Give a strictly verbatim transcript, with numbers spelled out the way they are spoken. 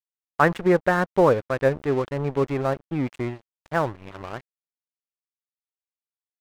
I'm to be a bad boy if I don't do what anybody like you chooses to tell me, am I?